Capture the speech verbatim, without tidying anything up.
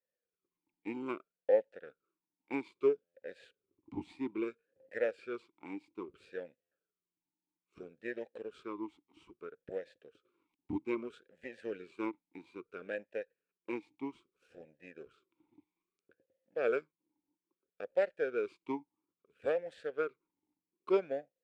y otra. Esto es posible gracias a esta opción. Fundidos cruzados superpuestos. Podemos visualizar exactamente estos fundidos. Vale. Aparte de esto, vamos a ver cómo